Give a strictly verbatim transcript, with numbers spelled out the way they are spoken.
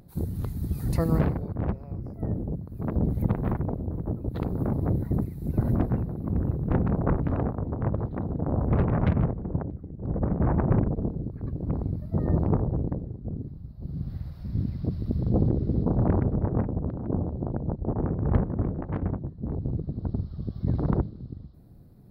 Turn around and walk to the